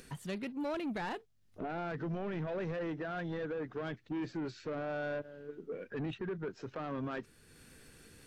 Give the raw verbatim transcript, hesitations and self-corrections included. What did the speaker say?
Good morning, Brad. Uh, good morning, Holly. How are you going? Yeah, the Grain Producers uh, Initiative. It's the Farmer Mate